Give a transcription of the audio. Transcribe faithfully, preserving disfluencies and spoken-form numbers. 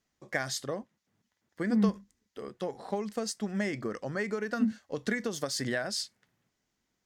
το κάστρο που είναι mm. το, το, το Holdfast του Maegor. Ο Maegor ήταν mm. ο τρίτος βασιλιάς